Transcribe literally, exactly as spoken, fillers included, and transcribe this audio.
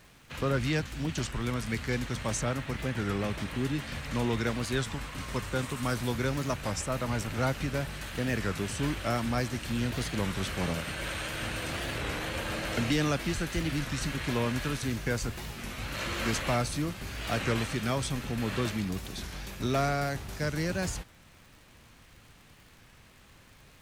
Todavía muchos problemas mecánicos pasaron por cuenta de la altitud, no logramos esto, por tanto, mas logramos la pasada más rápida de América do Sul a más de quinientos kilómetros por hora. También la pista tiene veinticinco kilómetros y empieza despacio, hasta el final son como dos minutos. La carrera